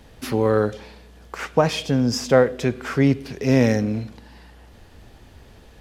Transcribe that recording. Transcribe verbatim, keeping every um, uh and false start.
For questions start to creep in,